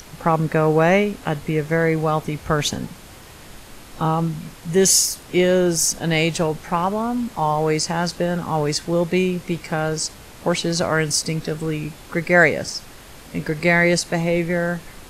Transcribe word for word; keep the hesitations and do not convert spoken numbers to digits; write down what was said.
the problem go away, I'd be a very wealthy person. Um, this is an age-old problem, always has been, always will be, because horses are instinctively gregarious. And gregarious behavior